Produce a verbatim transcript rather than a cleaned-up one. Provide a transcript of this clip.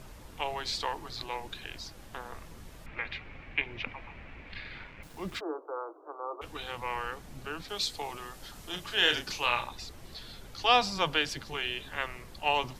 always start with lowercase um, letter in Java. We create that, and now that we have our very first folder, we create a class. Classes are basically um, all the